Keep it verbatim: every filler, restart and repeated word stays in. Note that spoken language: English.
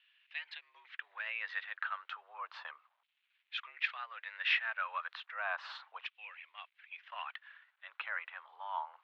Phantom moved away as it had come towards him. Scrooge followed in the shadow of its dress, which bore him up, he thought, and carried him along,